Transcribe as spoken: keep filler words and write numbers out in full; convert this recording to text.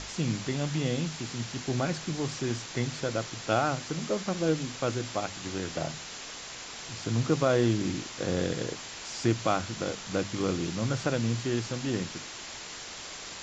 Sim, tem ambientes em que por mais que você tente se adaptar, você nunca vai fazer parte de verdade. Você nunca vai é, ser parte da, daquilo ali. Não necessariamente esse ambiente.